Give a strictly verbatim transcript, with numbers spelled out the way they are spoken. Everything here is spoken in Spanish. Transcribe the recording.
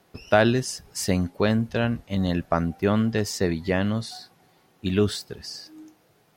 Tales se encuentran en el Panteón de Sevillanos Ilustres.